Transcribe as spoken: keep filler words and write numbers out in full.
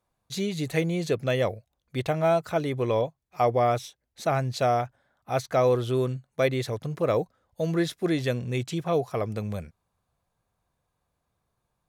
जि जिथाइनि जोबनायाव, बिथाङा खालिबोल' आवाज, शहंशाह, आज का अर्जुन बायदि सावथुनफोराव अमरीश पुरीजों नैथि फाव खालामदोंमोन।